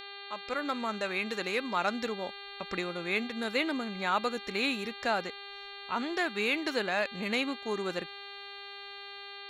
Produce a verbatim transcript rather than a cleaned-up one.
அப்புறம் நம்ம அந்த வேண்டுதலையே மறந்துடுவோம். அப்படி ஒரு வேண்டுனதே நம்ம ஞாபகத்திலேயே இருக்காது. அந்த வேண்டுதலை நினைவு கூறுவதற்கு